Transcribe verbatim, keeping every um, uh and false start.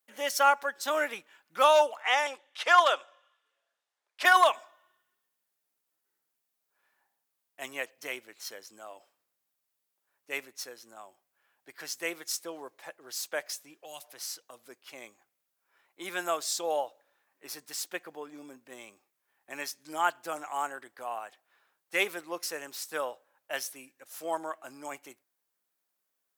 this opportunity. Go and kill him. Kill him. And yet David says no. David says no. Because David still rep- respects the office of the king. Even though Saul is a despicable human being and has not done honor to God, David looks at him still as the former anointed